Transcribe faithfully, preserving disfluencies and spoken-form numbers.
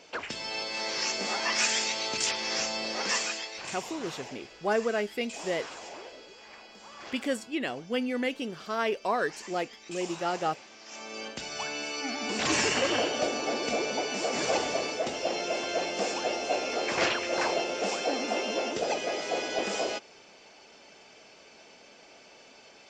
How foolish of me. Why would I think that... Because, you know, when you're making high art like Lady Gaga...